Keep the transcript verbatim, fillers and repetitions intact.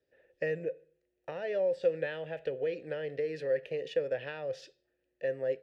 And I also now have to wait nine days where I can't show the house and, like,